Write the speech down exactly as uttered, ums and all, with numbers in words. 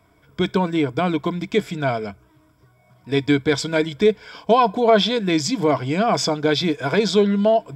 peut-on lire dans le communiqué final. Les deux personnalités ont encouragé les Ivoiriens à s'engager résolument